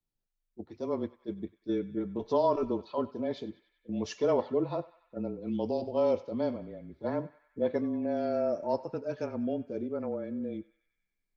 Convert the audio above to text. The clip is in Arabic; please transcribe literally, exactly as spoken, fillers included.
وكتابه بت بت بتعرض وبتحاول تناقش المشكله وحلولها، كان الموضوع اتغير تماما يعني، فاهم؟ لكن آه، اعتقد اخر همهم تقريبا هو ان